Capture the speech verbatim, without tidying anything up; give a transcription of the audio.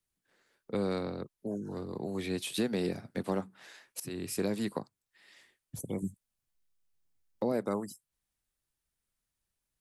euh, où, euh, où j'ai étudié, mais, euh, mais voilà, c'est, c'est la vie, quoi. C'est la vie. Ouais, bah oui.